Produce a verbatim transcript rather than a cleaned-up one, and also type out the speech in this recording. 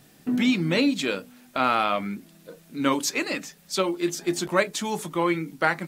B major um, notes in it. So it's it's a great tool for going back and